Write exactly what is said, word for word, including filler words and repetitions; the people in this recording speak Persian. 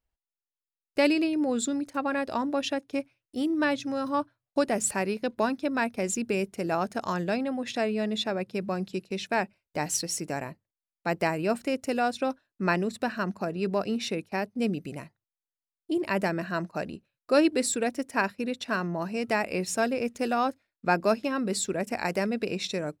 دلیل این موضوع می‌تواند آن باشد که این مجموعه‌ها خود از طریق بانک مرکزی به اطلاعات آنلاین مشتریان شبکه بانکی کشور دسترسی دارند و دریافت اطلاعات را منوط به همکاری با این شرکت نمی‌بینند. این عدم همکاری گاهی به صورت تأخیر چند ماهه در ارسال اطلاعات و گاهی هم به صورت عدم به اشتراک